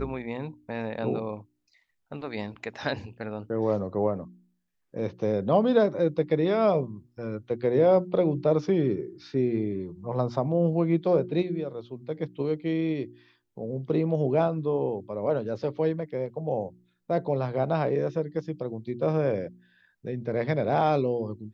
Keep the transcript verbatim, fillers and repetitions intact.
Tú muy bien, eh, Uh, ando, ando bien, ¿qué tal? Perdón. Qué bueno, qué bueno. Este, no, mira, eh, te quería, eh, te quería preguntar si, si nos lanzamos un jueguito de trivia. Resulta que estuve aquí con un primo jugando, pero bueno, ya se fue y me quedé como, ¿sabes? Con las ganas ahí de hacer que si preguntitas de, de interés general o de